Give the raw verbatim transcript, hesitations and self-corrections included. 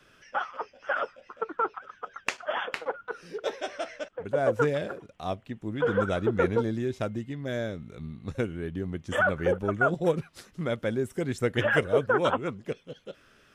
बेटा ऐसे है, आपकी पूरी जिम्मेदारी मैंने ले ली है शादी की। मैं रेडियो मिर्ची से नवेद बोल रहा हूँ और मैं पहले इसका रिश्ता कहीं करा दूँ।